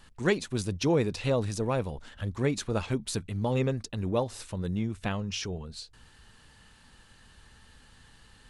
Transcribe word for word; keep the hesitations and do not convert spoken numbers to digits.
Great was the joy that hailed his arrival, and great were the hopes of emolument and wealth from the new-found shores.